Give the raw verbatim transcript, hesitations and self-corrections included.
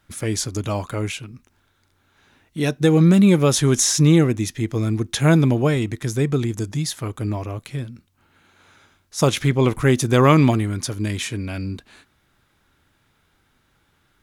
face of the dark ocean. Yet there were many of us who would sneer at these people and would turn them away because they believed that these folk are not our kin. Such people have created their own monuments of nation and